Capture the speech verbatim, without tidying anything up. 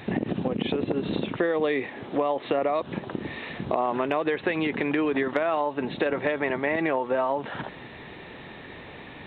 which this is fairly well set up. Um, another thing you can do with your valve, instead of having a manual valve,